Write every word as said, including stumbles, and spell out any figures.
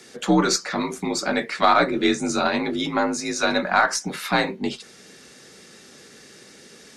Todeskampf muss eine Qual gewesen sein, wie man sie seinem ärgsten Feind nicht